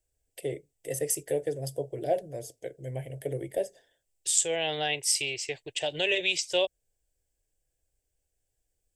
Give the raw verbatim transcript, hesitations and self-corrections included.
que ese sí creo que es más popular, no sé, pero me imagino que lo ubicas. Sword Art Online, sí, sí he escuchado. No lo he visto.